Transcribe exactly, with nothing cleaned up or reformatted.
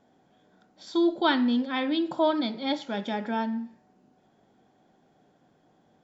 Su Guaning Irene Khong and S Rajendran